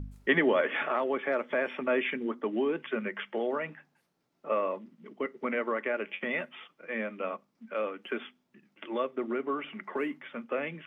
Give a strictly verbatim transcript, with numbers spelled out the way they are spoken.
anyway, I always had a fascination with the woods and exploring um, wh- whenever I got a chance, and uh, uh, just loved the rivers and creeks and things.